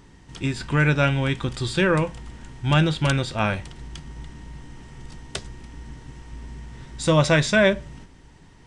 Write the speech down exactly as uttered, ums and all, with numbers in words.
is greater than or equal to zero, minus minus I. So as I said,